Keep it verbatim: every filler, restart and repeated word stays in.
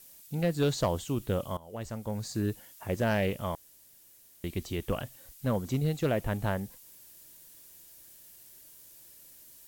应该只有少数的呃外商公司还在呃一个阶段。那我们今天就来谈谈